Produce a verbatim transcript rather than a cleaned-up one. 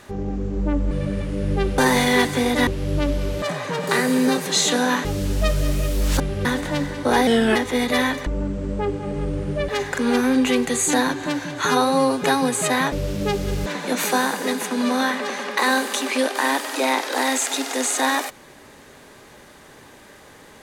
Why wrap it up? I know for sure. Why wrap it up? Come on, drink this up. Hold on, what's up? You're falling for more. I'll keep you up, yeah, let's keep this up.